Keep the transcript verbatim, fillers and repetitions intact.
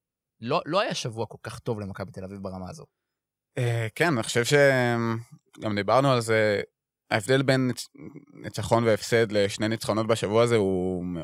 לא, לא היה שבוע כל כך טוב למכבי תל אביב ברמה הזו. כן, אני חושב שגם דיברנו על זה, ההבדל בין ניצחון והפסד לשני ניצחונות בשבוע הזה הוא